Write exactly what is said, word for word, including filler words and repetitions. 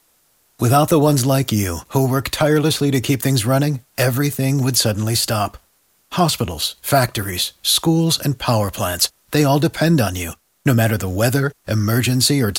Without the ones like you, who work tirelessly to keep things running, everything would suddenly stop. Hospitals, factories, schools, and power plants, they all depend on you. No matter the weather, emergency, or